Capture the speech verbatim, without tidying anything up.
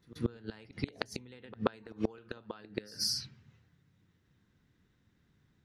were likely assimilated by the Volga Bulgars.